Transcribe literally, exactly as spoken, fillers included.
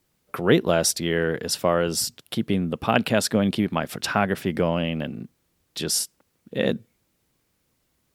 great last year as far as keeping the podcast going, keeping my photography going, and just it